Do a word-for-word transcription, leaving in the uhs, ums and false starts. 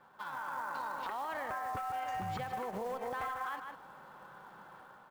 और जब होता